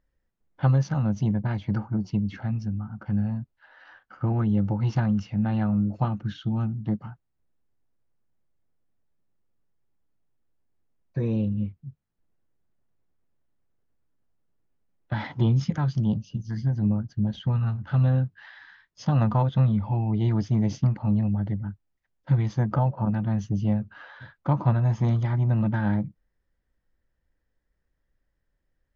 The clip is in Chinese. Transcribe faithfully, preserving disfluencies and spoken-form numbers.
他们上了自己的大学都会有自己的圈子嘛，可能和我也不会像以前那样无话不说了，对吧？对，哎，联系倒是联系，只是怎么怎么说呢？他们上了高中以后也有自己的新朋友嘛，对吧？特别是高考那段时间，高考那段时间压力那么大，